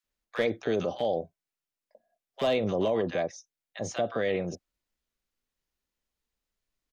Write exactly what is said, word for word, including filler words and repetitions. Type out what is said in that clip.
break through the hole, flooding the lower decks and separating the